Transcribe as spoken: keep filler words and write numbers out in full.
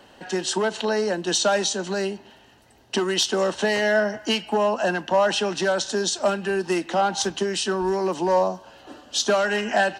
acted swiftly and decisively to restore fair, equal, and impartial justice under the constitutional rule of law, starting at